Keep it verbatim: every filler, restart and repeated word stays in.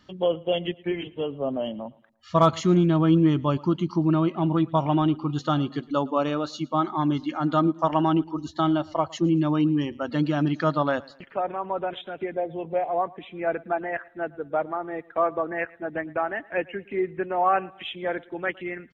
بازدانگی پێویش دەزانینەوە فراکسیۆنی نەوەی نوێ بایکۆتی کوبوونەوەی ئەمڕۆی پەرلەمانی کوردستانی کرد لەو بارەیەوە سیپان ئامێدی ئەندامی پەرلەمانی کوردستان لە فراکسیۆنی نەوەی نوێ بە دەنگی ئەمریکا دەڵێت کارنامە دانیشتنەتیەدا زۆربەی ئەوان پشنیارتمە نەیەخستنە بەرنامەیە کار بەو نەیەخستنە دەنگدانێ چونکی دنەوان پشنیارت کۆمەکین